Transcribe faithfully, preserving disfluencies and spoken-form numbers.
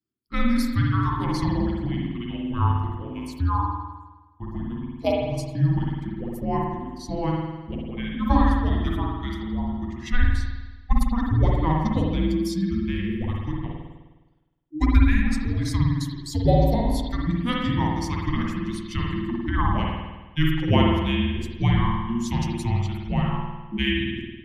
Then these fingers are going to somewhere between the middle where the cold sphere. Quickly moving the pulp of the sphere by two point five to the side. One point eight. Your values are all different based on how you put your shapes. But it's pretty cool. I can now click on things and see the name of what I clicked on. But the name is only some useful. So while if I was going to be happy about this, I could actually just check and compare, like, if Kawhi's name is player, do such and such, if player, name